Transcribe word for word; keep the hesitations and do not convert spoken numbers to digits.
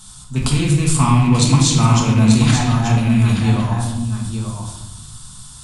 The cave they found was much larger than they had had an idea of.